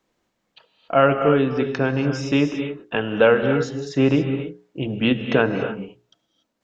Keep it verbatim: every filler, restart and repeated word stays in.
Arco is the county seat and largest city in Butte County.